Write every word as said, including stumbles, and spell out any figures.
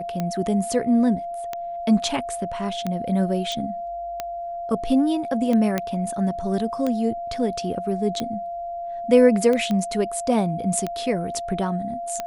Americans within certain limits and checks the passion of innovation. Opinion of the Americans on the political utility of religion, their exertions to extend and secure its predominance.